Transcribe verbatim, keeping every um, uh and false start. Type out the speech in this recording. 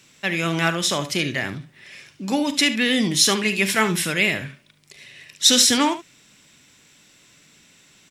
lärjungar och sa till dem: gå till byn som ligger framför er. Så snart